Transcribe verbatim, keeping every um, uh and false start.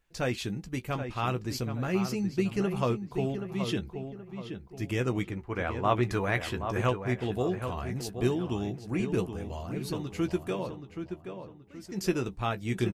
To become part of this amazing beacon of hope called Vision. Together we can put our love into action to help people of all kinds build or rebuild their lives on the truth of God. Please consider the part you can